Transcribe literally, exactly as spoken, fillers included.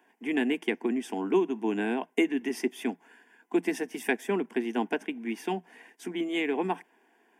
d'une année qui a connu son lot de bonheur et de déception. Côté satisfaction, le président Patrick Buisson soulignait le remarquable